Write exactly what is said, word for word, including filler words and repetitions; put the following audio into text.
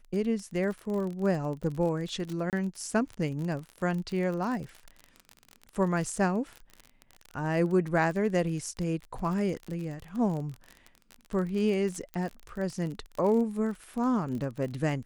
It is therefore well the boy should learn something of frontier life. For myself, I would rather that he stayed quietly at home, for he is at present over fond of adventure.